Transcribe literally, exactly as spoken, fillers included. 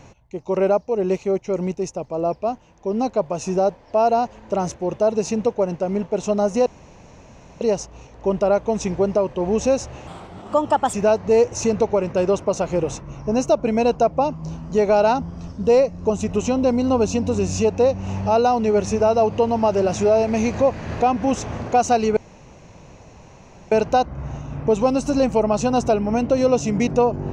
que correrá por el eje ocho Ermita Iztapalapa con una capacidad para transportar de ciento cuarenta mil personas diarias. Contará con cincuenta autobuses con capacidad de ciento cuarenta y dos pasajeros. En esta primera etapa llegará de Constitución de mil novecientos diecisiete a la Universidad Autónoma de la Ciudad de México, Campus Casa Libertad. Pues bueno, esta es la información hasta el momento. Yo los invito